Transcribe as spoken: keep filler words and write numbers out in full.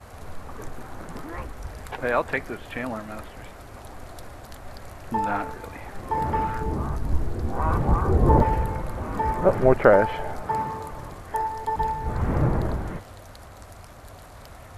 Hey, I'll take those Chandler Masters. Not really. Oh, more trash.